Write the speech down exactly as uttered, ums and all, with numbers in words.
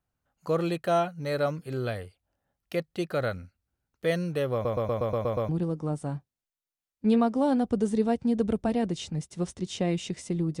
Gorlika Neram Illai, Kettikkaran, Pen Devam. Мурила глаза. Не могла она подозревать недобропорядочность во встречающихся людях.